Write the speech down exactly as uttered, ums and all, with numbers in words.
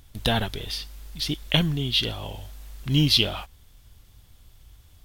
database. You see, amnesia or amnesia.